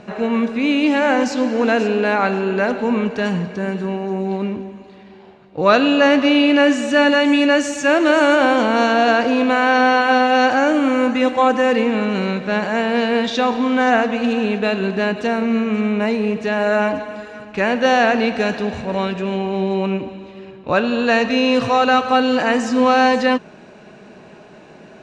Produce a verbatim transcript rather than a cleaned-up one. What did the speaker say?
فيها سبلا لعلكم تهتدون والذي نزل من السماء ماء بقدر فأنشرنا به بلدة ميتا كذلك تخرجون والذي خلق الأزواج